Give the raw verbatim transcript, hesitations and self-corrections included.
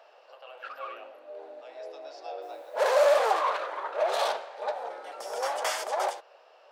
No i jest to też nowy tak.